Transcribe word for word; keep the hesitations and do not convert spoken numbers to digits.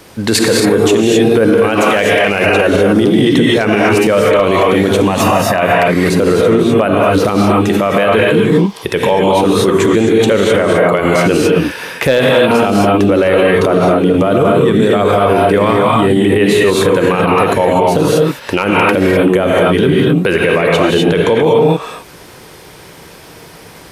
ድስከቶችን በልማት ያቀናጃል በሚል የኢትዮጵያ መንግስት ያወጣውን የከተሞች ማስፋፊያ ዕቅድ መሰረቱን ባለፈው ሳምንት ይፋ ቢያደርግም የተቃውሞ ሰልፎቹ ግን ጨርሶ ያበቁ አይመስልም። ከአንድ ሳምንት በላይ ቆይቷል የሚባለው የምዕራብ ሐረርጌዋ የሚኤሶ ከተማ ተቃውሞ ሰልፍ ትናንት ቀኑን ጋብ ቢልም በዘገባችን እንደተጠቆመው